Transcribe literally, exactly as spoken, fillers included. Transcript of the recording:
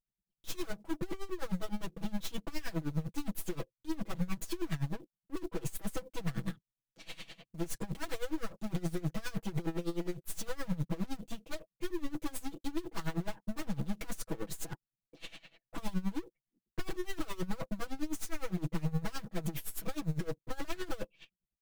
ci occuperemo delle principali notizie internazionali di questa settimana. Discuteremo i risultati delle elezioni politiche tenutesi in Italia domenica scorsa. Quindi parleremo dell'insolita ondata di freddo polare